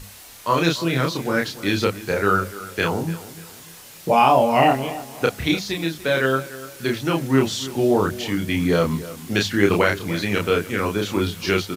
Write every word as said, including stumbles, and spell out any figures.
honestly, House of Wax is a better film. Wow, all right. The pacing is better. There's no real score to the um, Mystery of the Wax Museum, but, you know, this was just